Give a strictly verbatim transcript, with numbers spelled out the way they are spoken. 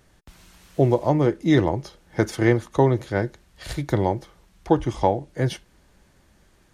Onder andere Ierland, het Verenigd Koninkrijk, Griekenland, Portugal en Spanje.